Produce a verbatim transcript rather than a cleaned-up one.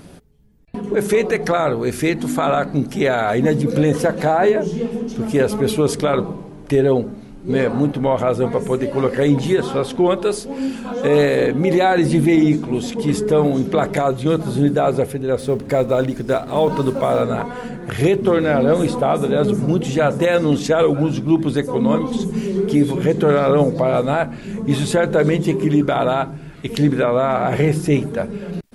O efeito é claro, o efeito fará com que a inadimplência caia, porque as pessoas, claro, terão né, muito maior razão para poder colocar em dia suas contas. É, milhares de veículos que estão emplacados em outras unidades da federação por causa da alíquota alta do Paraná retornarão ao Estado. Aliás, muitos já até anunciaram, alguns grupos econômicos que retornarão ao Paraná. Isso certamente equilibrará, equilibrará a receita.